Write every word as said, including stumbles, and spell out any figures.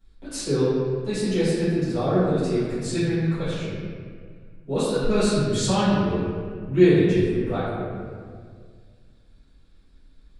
But still, they suggested the desirability of considering the question: was the person who signed the will really Geoffrey Blackwell?